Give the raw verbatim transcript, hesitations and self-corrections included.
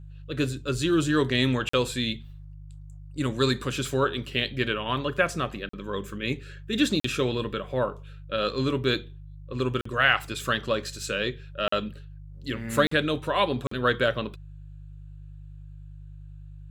like a, a zero zero game where Chelsea, you know, really pushes for it and can't get it on. Like, that's not the end of the road for me. They just need to show a little bit of heart, uh, a little bit, a little bit of graft, as Frank likes to say. Um, you know, mm. Frank had no problem putting it right back on the